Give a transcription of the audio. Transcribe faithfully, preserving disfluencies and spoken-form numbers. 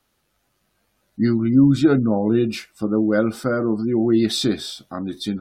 You'll use your knowledge for the welfare of the Oasis and its